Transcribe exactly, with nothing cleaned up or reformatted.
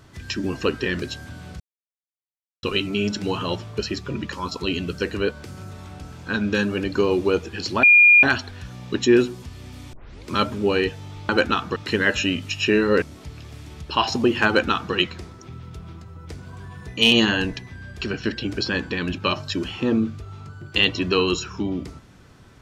to inflict damage. So he needs more health because he's going to be constantly in the thick of it. And then we're going to go with his last, which is my boy Have It Not Break. Can actually share it, possibly Have It Not Break, and give a fifteen percent damage buff to him and to those who